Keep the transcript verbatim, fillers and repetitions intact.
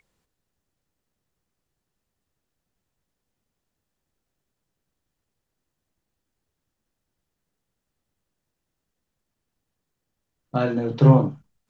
al neutrón.